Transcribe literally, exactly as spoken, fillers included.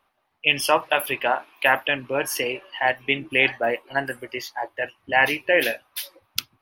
In South Africa, Captain Birdseye had been played by another British actor, Larry Taylor.